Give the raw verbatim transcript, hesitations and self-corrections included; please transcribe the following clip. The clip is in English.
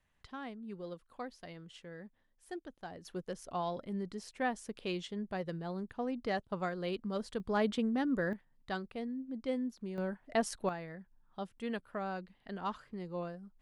time you will, of course, I am sure, sympathize with us all in the distress occasioned by the melancholy death of our late most obliging member, Duncan Dinsmuir, Esquire, of Dunacrog and Auchnagoil,